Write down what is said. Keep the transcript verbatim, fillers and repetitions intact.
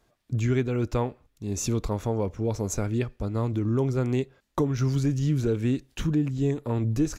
durer dans le temps et ainsi votre enfant va pouvoir s'en servir pendant de longues années. Comme je vous ai dit, vous avez tous les liens en description.